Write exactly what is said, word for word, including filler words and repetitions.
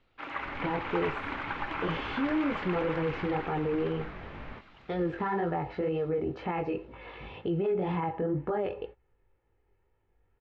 got this huge motivation up under me. It was kind of actually a really tragic event that happened, but